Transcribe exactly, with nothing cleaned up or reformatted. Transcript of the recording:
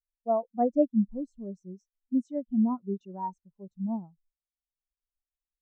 Well, by taking post horses, Monsieur cannot reach Arras before tomorrow.